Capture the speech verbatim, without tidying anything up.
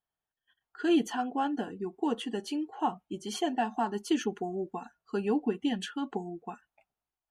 可以参观的有过去的金矿以及现代化的技术博物馆和有轨电车博物馆。